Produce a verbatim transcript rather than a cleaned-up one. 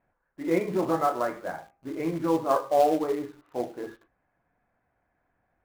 The angels are not like that. The angels are always focused